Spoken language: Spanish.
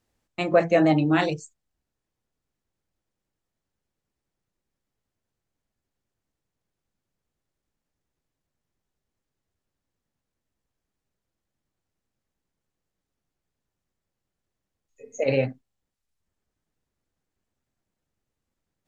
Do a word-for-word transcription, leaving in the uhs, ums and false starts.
en cuestión de animales. En serio.